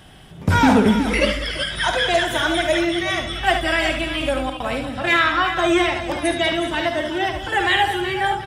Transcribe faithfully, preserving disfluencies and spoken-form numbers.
अभी मेरे सामने गई है। अरे तेरा यकीन नहीं करूंगा भाई। अरे हाँ सही है। और फिर कह रही हूँ साले कटुए। अरे मैंने सुनी ना।